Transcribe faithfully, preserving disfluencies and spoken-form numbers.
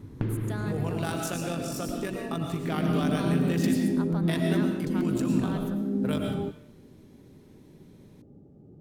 मोहनलालसँग सत्यन अन्थिकाडद्वारा निर्देशित एन्नम इप्पोजुम र